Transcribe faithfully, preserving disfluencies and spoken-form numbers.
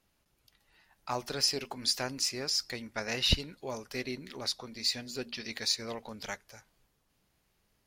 Altres circumstàncies que impedeixin o alterin les condicions d'adjudicació del contracte.